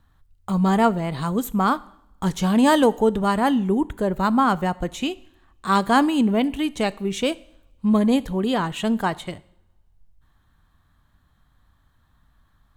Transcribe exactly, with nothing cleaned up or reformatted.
અમારા વેરહાઉસમાં અજાણ્યા લોકો દ્વારા લૂંટ કરવામાં આવ્યા પછી આગામી ઇન્વેન્ટરી ચેક વિશે મને થોડી આશંકા છે.